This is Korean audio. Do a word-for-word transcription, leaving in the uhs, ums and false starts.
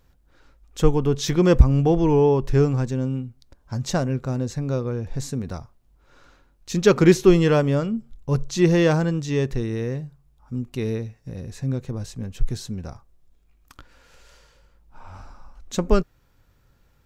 적어도 지금의 방법으로 대응하지는 않지 않을까 하는 생각을 했습니다. 진짜 그리스도인이라면 어찌해야 하는지에 대해 함께 생각해 봤으면 좋겠습니다. 첫 번째,